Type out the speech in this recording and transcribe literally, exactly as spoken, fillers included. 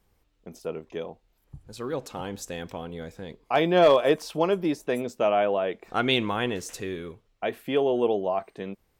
instead of Gil. There's a real time stamp on you, I think. I know. It's one of these things that I like. I mean, mine is too. I feel a little locked in